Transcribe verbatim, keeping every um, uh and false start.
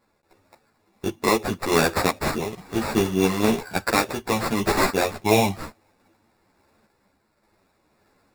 Η πρώτη του έξαψη είχε γίνει ακράτητος ενθουσιασμός.